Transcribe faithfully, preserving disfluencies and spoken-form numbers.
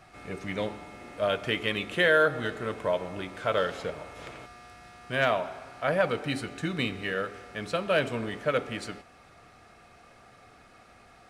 If we don't uh, take any care, we're going to probably cut ourselves. Now, I have a piece of tubing here, and sometimes when we cut a piece of